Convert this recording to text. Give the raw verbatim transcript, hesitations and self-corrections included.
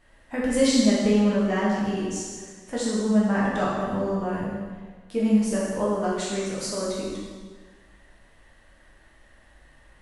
Her position here being one of landed ease, such as a woman might adopt when all alone, giving herself all the luxuries of solitude.